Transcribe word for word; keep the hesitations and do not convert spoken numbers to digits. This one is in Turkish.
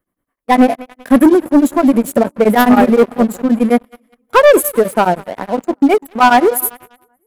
Yani kadının konuşma dili işte bak beden dili, konuşma dili para istiyor sadece. Yani o çok net, bariz.